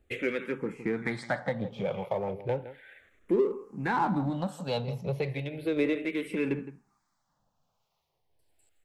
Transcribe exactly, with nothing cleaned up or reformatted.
beş kilometre koşuyor, beş dakika geçiyor ama falan filan. Bu ne abi, bu nasıl yani? Biz mesela günümüzü verimli geçirelim.